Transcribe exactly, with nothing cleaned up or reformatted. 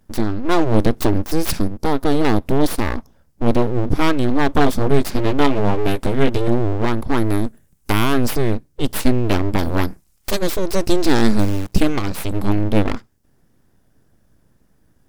讲，那我的总资产大概要有多少，我的 百分之五 年化报酬率才能让我每个月领有五万块呢？答案是一千两百万。这个数字听起来很天马行空，对吧？